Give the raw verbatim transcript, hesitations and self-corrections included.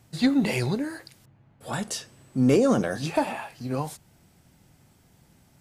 You nailing her? What? Nailing her? Yeah, you know.